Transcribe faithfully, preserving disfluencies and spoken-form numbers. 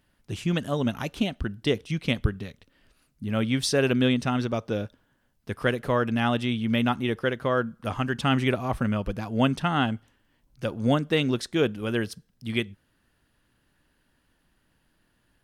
The human element, I can't predict. You can't predict. You know, you've said it a million times about the the credit card analogy. You may not need a credit card a hundred times you get an offer in the mail, but that one time, that one thing looks good, whether it's you get